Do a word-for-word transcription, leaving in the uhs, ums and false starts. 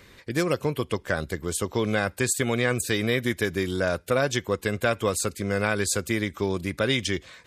Ed è un racconto toccante questo, con testimonianze inedite del tragico attentato al settimanale satirico di Parigi,